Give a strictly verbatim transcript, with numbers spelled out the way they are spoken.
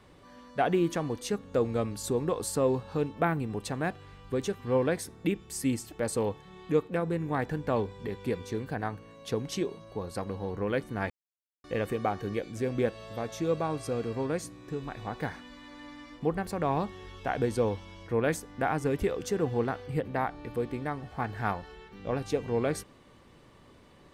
đã đi trong một chiếc tàu ngầm xuống độ sâu hơn ba nghìn một trăm mét với chiếc Rolex Deep Sea Special được đeo bên ngoài thân tàu để kiểm chứng khả năng chống chịu của dòng đồng hồ Rolex này. Đây là phiên bản thử nghiệm riêng biệt và chưa bao giờ được Rolex thương mại hóa cả. Một năm sau đó, tại Basel, Rolex đã giới thiệu chiếc đồng hồ lặn hiện đại với tính năng hoàn hảo, đó là chiếc Rolex